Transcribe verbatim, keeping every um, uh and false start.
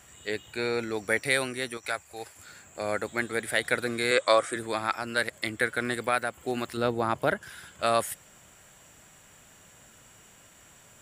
एक लोग बैठे होंगे जो कि आपको डॉक्यूमेंट वेरीफाई कर देंगे और फिर वहाँ अंदर एंटर करने के बाद आपको मतलब वहाँ पर